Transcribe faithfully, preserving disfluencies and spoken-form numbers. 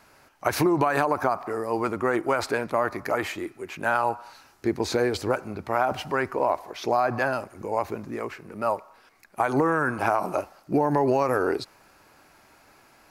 I flew by helicopter over the great West Antarctic ice sheet, which now people say is threatened to perhaps break off or slide down and go off into the ocean to melt. I learned how the warmer water is